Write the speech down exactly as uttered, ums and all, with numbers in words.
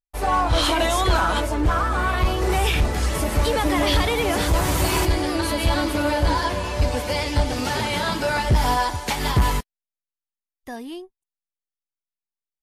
晴れ女？今から晴れるよ。抖音。